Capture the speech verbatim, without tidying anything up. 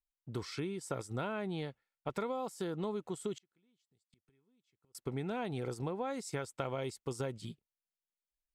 души, сознания, отрывался новый кусочек личности, привычек, воспоминаний, размываясь и оставаясь позади.